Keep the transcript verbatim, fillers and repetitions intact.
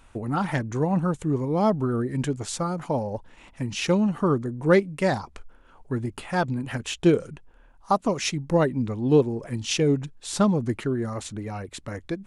But when I had drawn her through the library into the side hall and shown her the great gap where the cabinet had stood, I thought she brightened a little and showed some of the curiosity I expected.